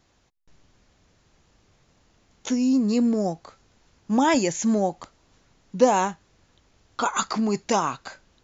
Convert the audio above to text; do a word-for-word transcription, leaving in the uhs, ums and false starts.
Ты не мог. Майя смог. Да. Как мы так?